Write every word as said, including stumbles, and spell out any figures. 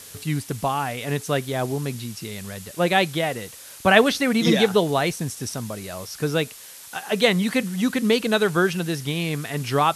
refuse to buy, and it's like, yeah, we'll make G T A and Red Dead. Like, I get it, but I wish they would even yeah. give the license to somebody else, because like, again, you could you could make another version of this game and drop